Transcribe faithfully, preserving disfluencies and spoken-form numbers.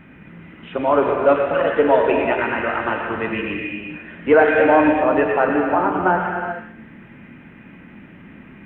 شما رو گفتم فرق ما بین عمل و عمل رو ببینید. یه وقت امام صادق فرمود محمد